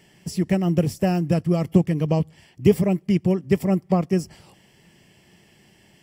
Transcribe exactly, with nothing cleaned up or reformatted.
You can understand that we are talking about different people, different parties.